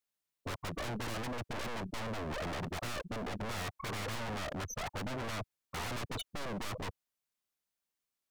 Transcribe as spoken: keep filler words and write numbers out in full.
وقد أنظر لجنة الأمن الدولي الأربعاء بالإجماع قرارين ليس أحدهما على تشكيل بعثة